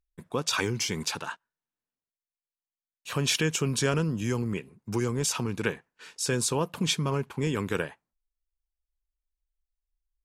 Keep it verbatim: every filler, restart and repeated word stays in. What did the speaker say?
과 자율주행차다. 현실에 존재하는 유형 및 무형의 사물들을 센서와 통신망을 통해 연결해